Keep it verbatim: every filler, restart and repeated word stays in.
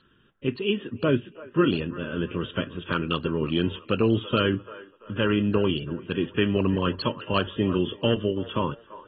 It is both brilliant that A Little Respect has found another audience, but also very annoying that it's been one of my top five singles of all time.